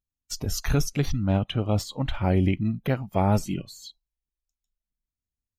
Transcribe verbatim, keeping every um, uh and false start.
des christlichen Märtyrers und Heiligen Gervasius.